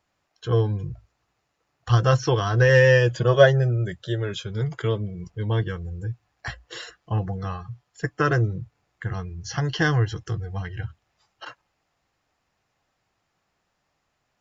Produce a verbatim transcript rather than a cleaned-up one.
좀 바닷속 안에 들어가 있는 느낌을 주는 그런 음악이었는데 어, 뭔가 색다른 그런 상쾌함을 줬던 음악이라